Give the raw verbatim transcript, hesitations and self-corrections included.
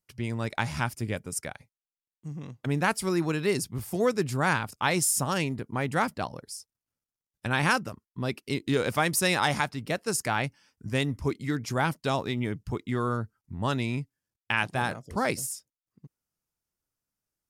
to being like, I have to get this guy. Mm-hmm. I mean, that's really what it is. Before the draft, I signed my draft dollars and I had them. I'm like, you know, if I'm saying I have to get this guy, then put your draft dollar and you put your money at that price.